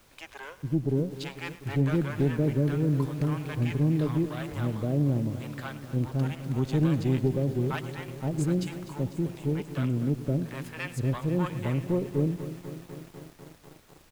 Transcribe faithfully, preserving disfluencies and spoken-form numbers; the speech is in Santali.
ᱜᱤᱫᱽᱨᱟᱹ ᱡᱮᱜᱮᱫ ᱵᱤᱨᱫᱟᱹᱜᱟᱲ ᱨᱮ ᱢᱤᱫᱴᱟᱝ ᱠᱷᱚᱸᱫᱽᱨᱚᱱ ᱞᱟᱹᱜᱤᱫ ᱵᱟᱭ ᱧᱟᱢᱟ, ᱮᱱᱠᱷᱟᱱ ᱵᱩᱡᱷᱟᱹᱣᱤᱧ ᱵᱩᱡᱷᱟᱹᱣᱟ ᱡᱮ ᱟᱡᱨᱮᱱ ᱥᱚᱪᱤᱵᱽ ᱠᱚ ᱩᱱᱤ ᱢᱤᱫᱴᱟᱝ ᱨᱮᱯᱷᱟᱨᱮᱱᱥ ᱵᱟᱝᱠᱚ ᱮᱢ